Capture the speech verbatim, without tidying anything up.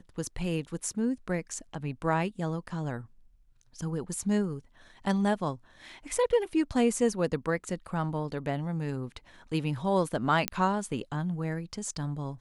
was paved with smooth bricks of a bright yellow color. So it was smooth and level, except in a few places where the bricks had crumbled or been removed, leaving holes that might cause the unwary to stumble.